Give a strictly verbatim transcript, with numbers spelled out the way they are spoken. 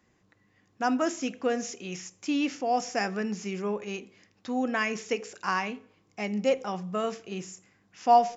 number sequence is T four seven zero eight two nine six I and date of birth is fourth